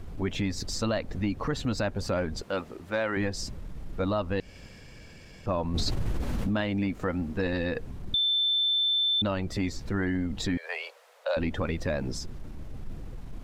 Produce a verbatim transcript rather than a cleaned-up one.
which is select the Christmas episodes of various beloved coms, mainly from the nineties through to the early twenty tens.